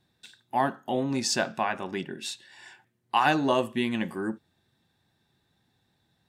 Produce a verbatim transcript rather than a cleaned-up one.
aren't only set by the leaders. I love being in a group